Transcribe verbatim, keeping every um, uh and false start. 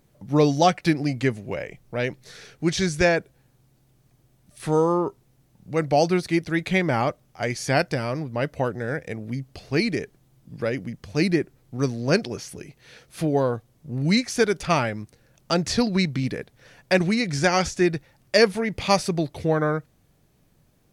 reluctantly give way, right? Which is that for when Baldur's Gate three came out, I sat down with my partner and we played it, right? We played it relentlessly for weeks at a time until we beat it. And we exhausted every possible corner